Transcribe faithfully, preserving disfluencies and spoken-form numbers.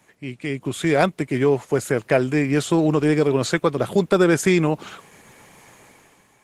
y que inclusive antes que yo fuese alcalde, y eso uno tiene que reconocer cuando las juntas de vecinos